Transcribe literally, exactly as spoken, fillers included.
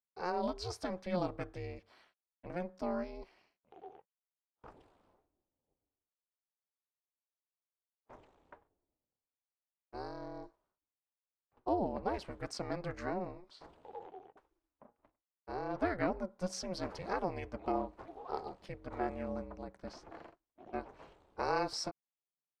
Uh, let's just empty a little bit the inventory. Uh, oh, nice, we've got some ender drones. Uh, there we go, that, that seems empty. I don't need the bow. I'll keep the manual in like this. Yeah. Uh, so